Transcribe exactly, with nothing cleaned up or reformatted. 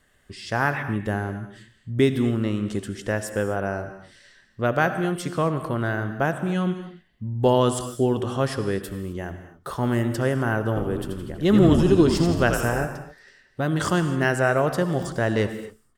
شرح میدم بدون اینکه توش دست ببرم و بعد میام چی کار میکنم؟ بعد میام بازخوردهاشو بهتون میگم، کامنت های مردم رو بهتون میگم. یه موضوع رو گوشیمون وسط و میخوایم نظرات مختلف